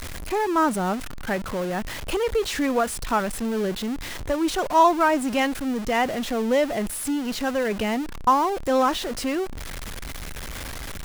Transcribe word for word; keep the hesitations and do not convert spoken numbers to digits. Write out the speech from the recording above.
"Karamazov," cried Kolya, "can it be true what's taught us in religion, that we shall all rise again from the dead and shall live and see each other again? All? Ilasha too?"